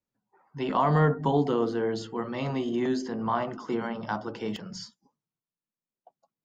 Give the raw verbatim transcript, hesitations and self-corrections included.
The armoured bulldozers were mainly used in mine clearing applications.